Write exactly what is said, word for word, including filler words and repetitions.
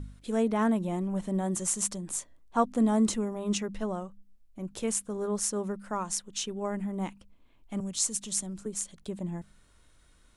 He lay down again with the nun's assistance, helped the nun to arrange her pillow, and kissed the little silver cross which she wore in her neck, and which Sister Simplice had given her.